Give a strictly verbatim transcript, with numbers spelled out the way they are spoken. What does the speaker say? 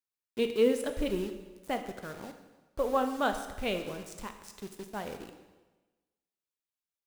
"It is a pity," said the colonel, "but one must pay one's tax to society."